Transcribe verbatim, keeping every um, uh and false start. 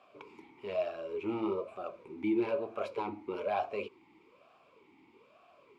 रु विवाहको प्रस्ताव राख्दै